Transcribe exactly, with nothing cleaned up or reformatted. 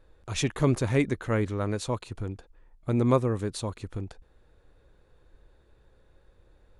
I should come to hate the cradle and its occupant, and the mother of its occupant.